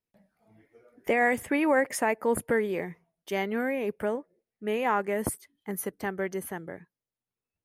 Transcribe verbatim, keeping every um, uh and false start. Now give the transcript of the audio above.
There are three work cycles per year: January-April, May-August, and September-December.